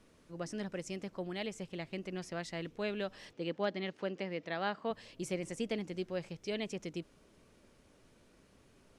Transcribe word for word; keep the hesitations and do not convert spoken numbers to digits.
La preocupación de los presidentes comunales es que la gente no se vaya del pueblo, de que pueda tener fuentes de trabajo y se necesitan este tipo de gestiones y este tipo